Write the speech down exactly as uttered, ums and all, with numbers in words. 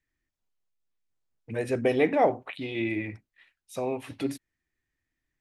Mas é bem legal, porque são futuros